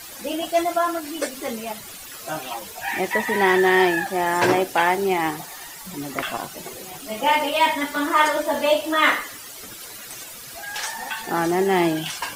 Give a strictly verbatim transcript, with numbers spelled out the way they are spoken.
Dili ka na ba magbibisan yan? Ito si nanay. Siya nanay pa niya. Ano daw pa ako? Nagagayat na panghalo sa bake mat. Ah, nanay.